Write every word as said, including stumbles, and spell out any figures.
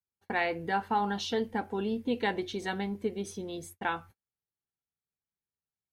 Fredda fa una scelta politica decisamente di sinistra.